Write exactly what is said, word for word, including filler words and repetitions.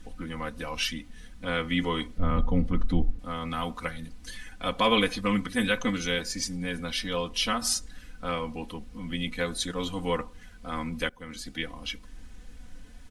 ovplyvňovať ďalší vývoj konfliktu na Ukrajine. Pavel, ja ti veľmi pekne ďakujem, že si si dnes našiel čas. Bol to vynikajúci rozhovor. Ďakujem, že si prijal naše.